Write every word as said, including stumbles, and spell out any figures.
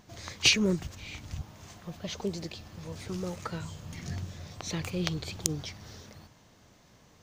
Shimon, vou ficar escondido aqui. Vou filmar o carro. Só que é, gente, seguinte.